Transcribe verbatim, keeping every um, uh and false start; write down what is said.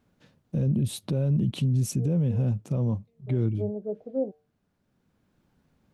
En üstten ikincisi değil mi? Heh, tamam. gördüm. Beni götüreyim.